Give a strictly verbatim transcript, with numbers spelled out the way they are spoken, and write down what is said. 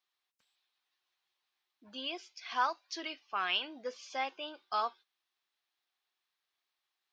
These help to define the setting of